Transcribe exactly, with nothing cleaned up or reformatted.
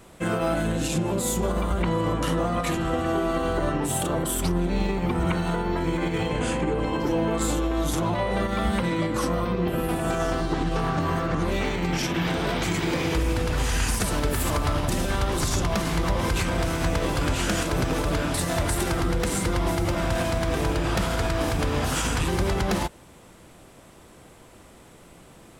I just want to swallow your blood. Stop screaming at me. Your voice is already crumbling. You're raging at me. So far down, so you're okay. With a text, there is no way. You